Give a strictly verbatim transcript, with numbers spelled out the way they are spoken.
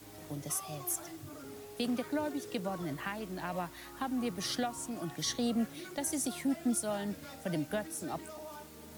und es hältst. Wegen der gläubig gewordenen Heiden aber haben wir beschlossen und geschrieben, dass sie sich hüten sollen vor dem Götzenopfer